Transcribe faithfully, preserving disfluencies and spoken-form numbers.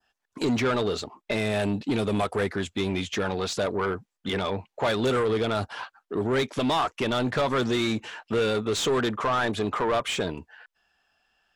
in journalism, and you know, the muckrakers being these journalists that were, you know, quite literally going to rake the muck and uncover the the the sordid crimes and corruption.